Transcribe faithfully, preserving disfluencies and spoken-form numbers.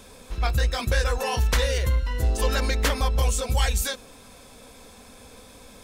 I think I'm better off dead. So let me come up on some white zip.